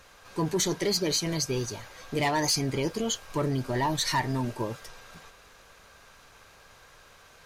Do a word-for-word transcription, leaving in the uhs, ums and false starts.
Compuso tres versiones de ella, grabadas entre otros por Nikolaus Harnoncourt.